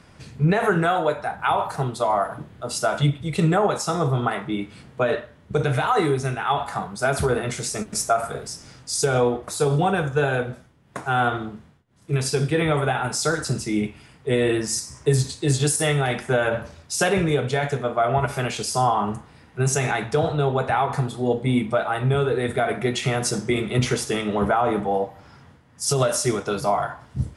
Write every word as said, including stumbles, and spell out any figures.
never know what the outcomes are of stuff. You, you can know what some of them might be, but but the value is in the outcomes. That's where the interesting stuff is. So so one of the, um, you know, so getting over that uncertainty is is is just saying like the setting the objective of I want to finish a song, and then saying I don't know what the outcomes will be, but I know that they've got a good chance of being interesting or valuable. So let's see what those are.